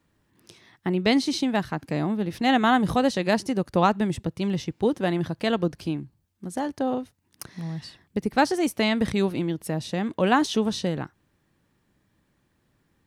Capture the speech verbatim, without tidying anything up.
אני בן שישים ואחת כיום, ולפני למעלה מחודש הגשתי דוקטורט במשפטים לשיפוט, ואני מחכה לבודקים. מזל טוב. ממש. בתקווה שזה יסתיים בחיוב אם ירצה השם, עולה שוב השאלה.